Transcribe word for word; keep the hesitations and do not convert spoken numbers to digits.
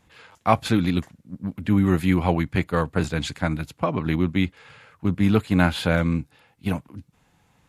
absolutely, look, do we review how we pick our presidential candidates? Probably. We'll be, we'll be looking at, um, you know,